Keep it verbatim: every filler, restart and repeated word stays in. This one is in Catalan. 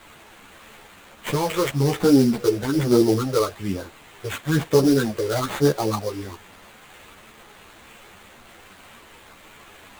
Sols es mostren independents en el moment de la cria, després tornen a integrar-se a l'agulló.